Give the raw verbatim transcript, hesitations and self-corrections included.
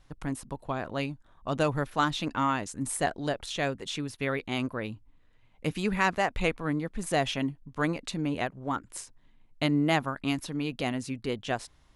the principal quietly, although her flashing eyes and set lips showed that she was very angry. "If you have that paper in your possession, bring it to me at once, and never answer me again as you did just